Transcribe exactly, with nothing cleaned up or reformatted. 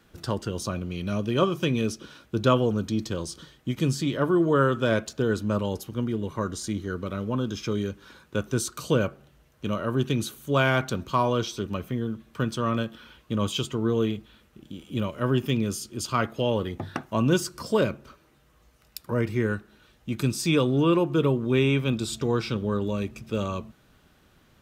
telltale sign to me. Now, the other thing is the devil in the details. You can see everywhere that there is metal. It's going to be a little hard to see here, but I wanted to show you that this clip, you know, everything's flat and polished. There's my fingerprints are on it. You know, it's just a really, you know, everything is, is high quality. On this clip right here, you can see a little bit of wave and distortion where like the